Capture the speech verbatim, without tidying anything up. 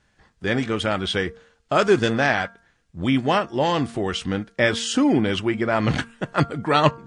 Then he goes on to say, other than that, we want law enforcement as soon as we get on the, on the ground